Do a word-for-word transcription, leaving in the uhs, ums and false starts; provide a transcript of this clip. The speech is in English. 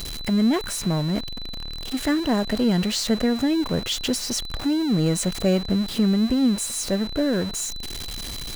and the next moment he found out that he understood their language just as plainly as if they had been human beings instead of birds.